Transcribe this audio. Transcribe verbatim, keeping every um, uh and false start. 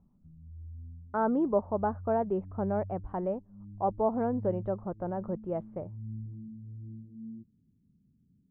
আমি বসবাস কৰা দেশখনৰ এফালে অপহৰণজনিত ঘটনা ঘটি আছে।